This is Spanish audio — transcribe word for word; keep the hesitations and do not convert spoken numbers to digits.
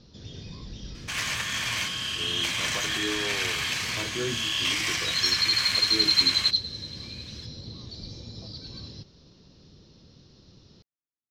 Eh, un partido, un partido difícil, por así decirlo, un partido difícil.